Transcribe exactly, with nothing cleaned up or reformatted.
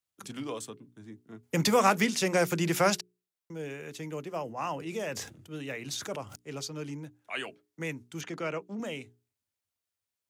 Det lyder også sådan, vil jeg sige. Ja. Jamen, det var ret vildt, tænker jeg, fordi det første, jeg tænkte over, det var wow, ikke at, du ved, jeg elsker dig, eller sådan noget lignende. Ah, jo. Men du skal gøre dig umage.